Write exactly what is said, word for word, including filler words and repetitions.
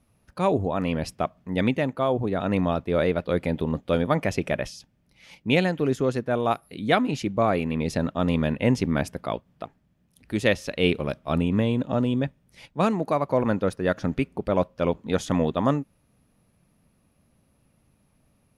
kauhuanimesta ja miten kauhu ja animaatio eivät oikein tunnu toimivan käsikädessä. Mieleen tuli suositella Yamishibai-nimisen animen ensimmäistä kautta. Kyseessä ei ole animein anime, vaan mukava kolmentoista jakson pikkupelottelu, jossa muutaman